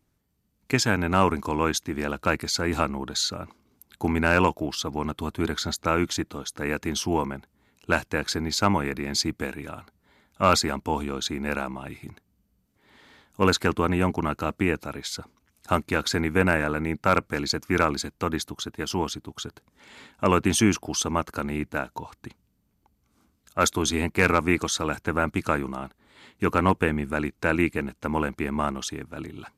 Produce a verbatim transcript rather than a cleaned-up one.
Kesäinen aurinko loisti vielä kaikessa ihanuudessaan, kun minä elokuussa vuonna tuhatyhdeksänsataayksitoista jätin Suomen lähteäkseni Samojedien Siperiaan, Aasian pohjoisiin erämaihin. Oleskeltuani jonkun aikaa Pietarissa, hankkiakseni Venäjällä niin tarpeelliset viralliset todistukset ja suositukset, aloitin syyskuussa matkani itää kohti. Astuin siihen kerran viikossa lähtevään pikajunaan, joka nopeimmin välittää liikennettä molempien maanosien välillä.